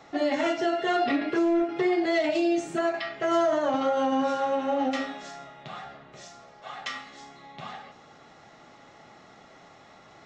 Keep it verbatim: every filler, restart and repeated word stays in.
है जो कभी टूट नहीं सकता।